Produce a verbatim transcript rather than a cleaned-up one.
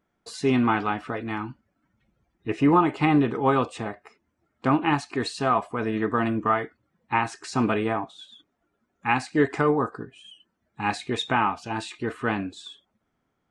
see in my life right now. If you want a candid oil check, don't ask yourself whether you're burning bright. Ask somebody else. Ask your coworkers. Ask your spouse. Ask your friends.